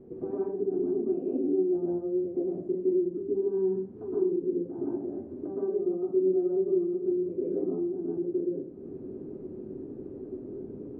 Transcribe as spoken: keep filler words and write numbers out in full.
Project underway. We are they have secured FEMA funding for this project. The project will also utilize the loan from the state revolving fund for this